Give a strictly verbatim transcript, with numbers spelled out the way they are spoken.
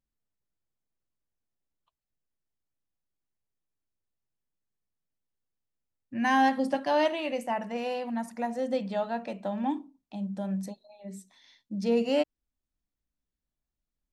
Nada, justo acabo de regresar de unas clases de yoga que tomo, entonces llegué